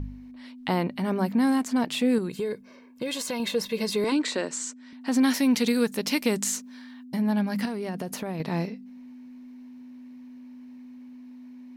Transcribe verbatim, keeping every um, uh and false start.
And and I'm like, no, that's not true. You're you're just anxious because you're anxious. It has nothing to do with the tickets. And then I'm like, oh yeah, that's right. I